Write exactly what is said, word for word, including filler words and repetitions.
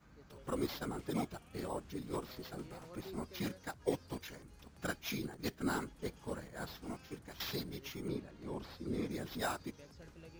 Promessa mantenuta e oggi gli orsi selvatici sono circa ottocento. Tra Cina, Vietnam e Corea sono circa sedicimila gli orsi neri asiatici.